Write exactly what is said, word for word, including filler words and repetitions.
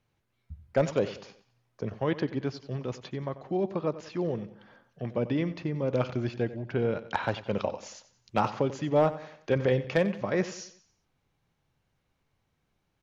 Ganz recht, denn heute geht es um das Thema Kooperation. Und bei dem Thema dachte sich der Gute, ach, ich bin raus. Nachvollziehbar, denn wer ihn kennt, weiß,